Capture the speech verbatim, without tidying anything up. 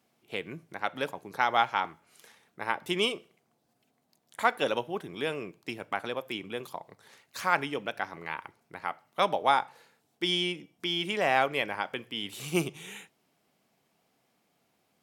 เห็นนะครับเรื่องของคุณค่าวัฒนธรรมนะฮะทีนี้ถ้าเกิดเรามาพูดถึงเรื่องตีถัดไปเขาเรียกว่าธีมเรื่องของค่านิยมและการทำงานนะครับก็บอกว่าปีปีที่แล้วเนี่ยนะฮะเป็นปีที่